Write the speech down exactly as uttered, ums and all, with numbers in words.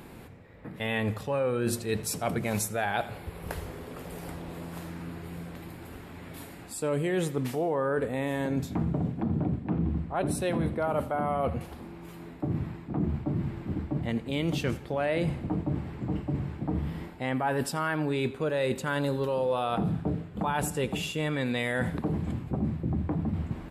and closed, it's up against that. So here's the board, and I'd say we've got about an inch of play. And by the time we put a tiny little uh, plastic shim in there,